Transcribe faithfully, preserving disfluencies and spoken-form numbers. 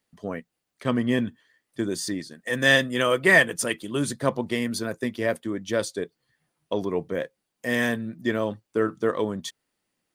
point coming in to the season. And then, you know, again, it's like you lose a couple games and I think you have to adjust it a little bit. And, you know, they're, they're oh and two.